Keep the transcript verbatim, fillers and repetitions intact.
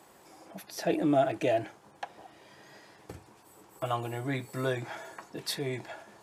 I have to take them out again, and I'm going to re-blue the tube